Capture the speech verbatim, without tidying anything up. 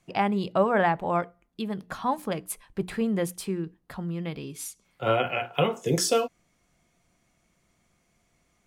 any overlap or even conflicts between those two communities? Uh, I don't think so.